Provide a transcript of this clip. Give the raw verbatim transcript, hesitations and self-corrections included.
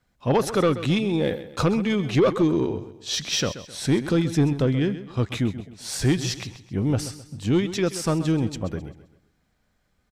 派閥から議員へ還流疑惑、指揮者政界全体へ波及。政治資金読みます。じゅういちがつさんじゅうにちまでに